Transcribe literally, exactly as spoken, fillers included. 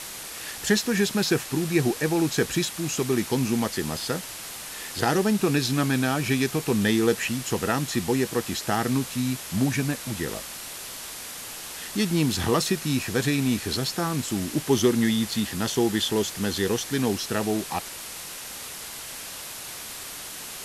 Přestože jsme se v průběhu evoluce přizpůsobili konzumaci masa, zároveň to neznamená, že je to to nejlepší, co v rámci boje proti stárnutí můžeme udělat. Jedním z hlasitých veřejných zastánců upozorňujících na souvislost mezi rostlinnou stravou a